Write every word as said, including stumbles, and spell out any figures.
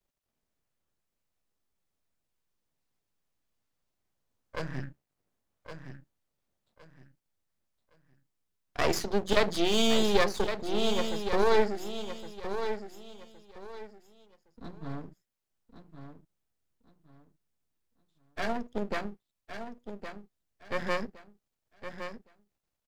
É isso do dia a dia, surdinha, essas coisas, essas coisas, essas coisas. Uhum, uhum, uhum. Ah, que legal. Ah, que legal. Aham, aham.